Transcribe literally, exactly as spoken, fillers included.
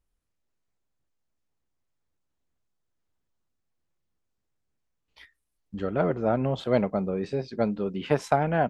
Yo la verdad no sé, bueno, cuando dices, cuando dije sana,